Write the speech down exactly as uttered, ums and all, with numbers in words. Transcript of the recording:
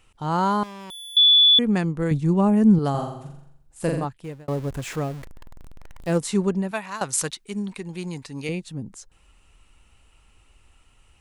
Ah, remember you are in love, said Machiavelli with a shrug. Else you would never have such inconvenient engagements.